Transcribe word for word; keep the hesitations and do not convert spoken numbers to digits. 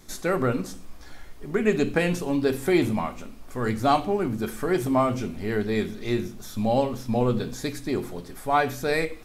disturbance, it really depends on the phase margin. For example, if the phase margin here it is, is small, smaller than sixty or forty-five, say,